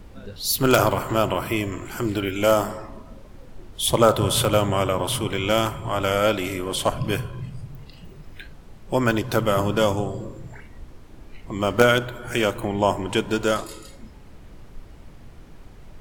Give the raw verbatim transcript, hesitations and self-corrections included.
بسم الله الرحمن الرحيم. الحمد لله والصلاة والسلام على رسول الله وعلى آله وصحبه ومن اتبع هداه. أما بعد، حياكم الله مجددا.